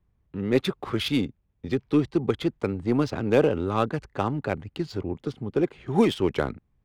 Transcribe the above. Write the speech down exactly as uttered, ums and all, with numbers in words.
مےٚ چھےٚ خوشی ز تہۍ تہٕ بہٕ چھ تنظیمس اندر لاگت کم کرنہٕ کس ضرورتس متعلق ہیُوٕے سوچان۔